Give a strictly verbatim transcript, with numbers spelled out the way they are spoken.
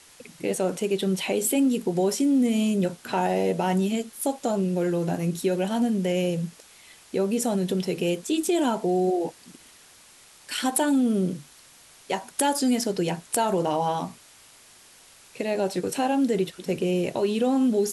그래서 되게 좀 잘생기고 멋있는 역할 많이 했었던 걸로 나는 기억을 하는데, 여기서는 좀 되게 찌질하고 가장 약자 중에서도 약자로 나와. 그래가지고 사람들이 좀 되게, 어, 이런 모습